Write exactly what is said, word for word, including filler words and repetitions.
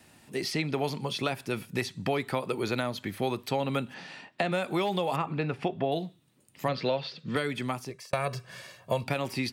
It seemed there wasn't much left of this boycott that was announced before the tournament. Emma, we all know what happened in the football. France lost. Very dramatic, sad, on penalties.